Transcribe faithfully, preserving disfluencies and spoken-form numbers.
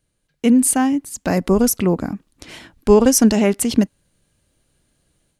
Insights bei Boris Gloger. Boris unterhält sich mit